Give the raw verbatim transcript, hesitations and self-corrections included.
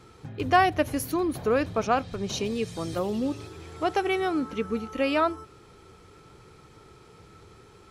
И да, это Фисун устроит пожар в помещении фонда Умут. В это время внутри будет Райан.